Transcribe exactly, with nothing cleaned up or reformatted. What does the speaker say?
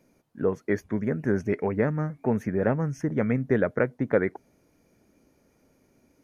Los estudiantes de Oyama consideraban seriamente la práctica de